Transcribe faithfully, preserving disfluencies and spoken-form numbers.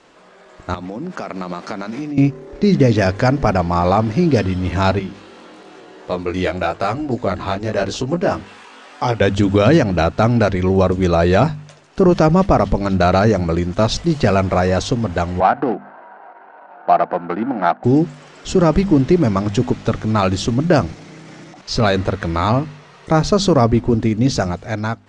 Namun karena makanan ini dijajakan pada malam hingga dini hari, pembeli yang datang bukan hanya dari Sumedang, ada juga yang datang dari luar wilayah, terutama para pengendara yang melintas di Jalan Raya Sumedang Waduk. Para pembeli mengaku surabi kunti memang cukup terkenal di Sumedang. Selain terkenal, rasa surabi kunti ini sangat enak